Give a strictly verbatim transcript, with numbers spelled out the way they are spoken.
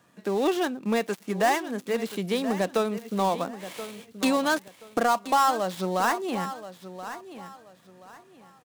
это ужин, мы это съедаем, на следующий день мы готовим снова. И у нас пропало желание